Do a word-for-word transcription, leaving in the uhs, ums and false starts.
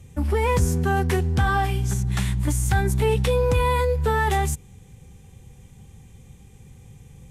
Whisper goodbyes, the sun's peeking in, but I